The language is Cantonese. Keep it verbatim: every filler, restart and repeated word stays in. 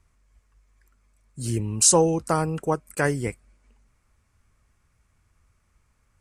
鹽酥丹骨雞翼